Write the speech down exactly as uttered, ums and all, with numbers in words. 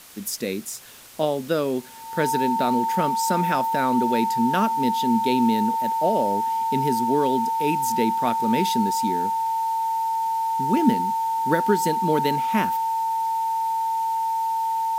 United States, although President Donald Trump somehow found a way to not mention gay men at all in his World AIDS Day proclamation this year, women represent more than half